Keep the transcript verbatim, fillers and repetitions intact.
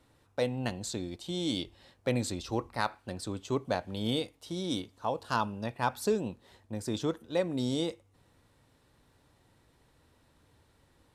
เป็นหนังสือที่เป็นหนังสือชุดครับหนังสือชุดแบบนี้ที่เขาทำนะครับซึ่งหนังสือชุดเล่มนี้